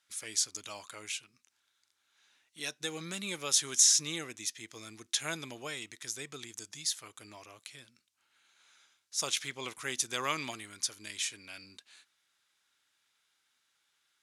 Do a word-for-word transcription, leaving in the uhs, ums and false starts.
face of the dark ocean. Yet there were many of us who would sneer at these people and would turn them away because they believed that these folk are not our kin. Such people have created their own monuments of nation and